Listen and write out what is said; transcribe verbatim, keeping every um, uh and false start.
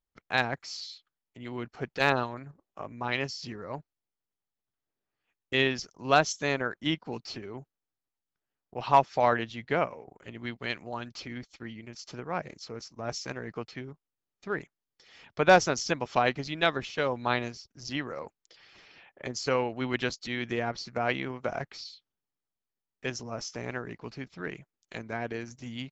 x, and you would put down a minus zero, is less than or equal to, well, how far did you go? And we went one, two, three units to the right. So it's less than or equal to three. But that's not simplified because you never show minus zero. And so we would just do the absolute value of x is less than or equal to three. And that is the